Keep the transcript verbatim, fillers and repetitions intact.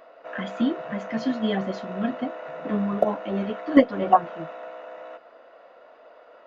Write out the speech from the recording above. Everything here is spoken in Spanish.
Así, a escasos días de su muerte, promulgó el Edicto de Tolerancia.